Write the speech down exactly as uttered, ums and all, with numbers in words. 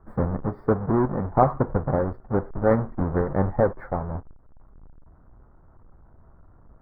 is subdued and hospitalized with brain fever and head trauma.